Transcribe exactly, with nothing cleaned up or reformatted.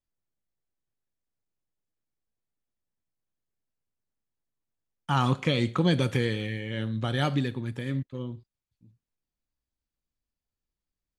Ah, ok, com'è da te? È variabile come tempo?